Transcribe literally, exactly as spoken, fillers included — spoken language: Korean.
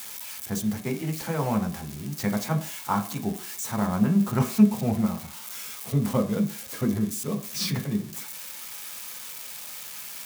배순 탁의 일 타 영화와는 달리 제가 참 아끼고 사랑하는 그런 코너 공부하면 더 재밌어 시간입니다.